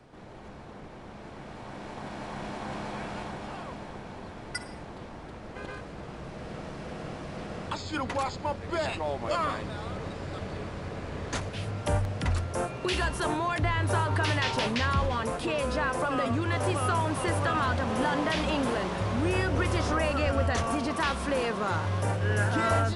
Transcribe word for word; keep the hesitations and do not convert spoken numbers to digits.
I should have washed my back. Ah. We got some more dancehall coming at you now on K-Jah from the Unity Sound System out of London, England. Real British reggae with a digital flavor.